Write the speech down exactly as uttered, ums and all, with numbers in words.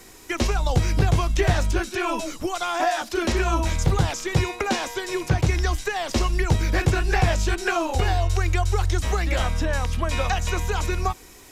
fellow, never gas to do what I have to do. Splashing you, blasting you, taking your stash from you. International bell ringer, ruckus bringer, town swinger, exercising my